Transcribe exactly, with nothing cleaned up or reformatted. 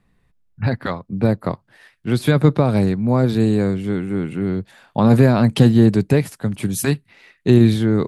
D'accord, d'accord. Je suis un peu pareil. Moi, j'ai, euh, je, je, je, on avait un cahier de texte, comme tu le sais, et je,